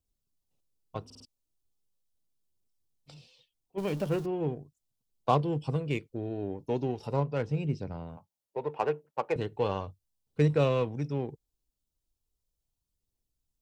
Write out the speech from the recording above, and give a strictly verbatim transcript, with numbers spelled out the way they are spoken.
맞지. 그러면 일단 그래도 나도 받은 게 있고 너도 다다음 달 생일이잖아. 너도 받을 받게 될 거야. 그러니까 우리도